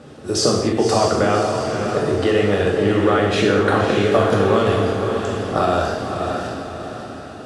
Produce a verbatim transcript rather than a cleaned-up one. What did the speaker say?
Some people talk about getting a new rideshare company up and running. Uh,